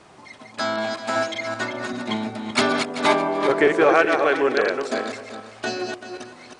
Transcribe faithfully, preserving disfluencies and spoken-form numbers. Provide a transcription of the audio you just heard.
Okay, Phil, how do you play Moondance?